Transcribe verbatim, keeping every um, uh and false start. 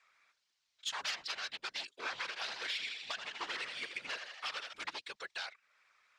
Sudan ஜனாதிபதி ஓமர் அல் பஷீர் மன்னிப்பு வழங்கிய பின்னர் அவர் விடுவிக்கப்பட்டார்.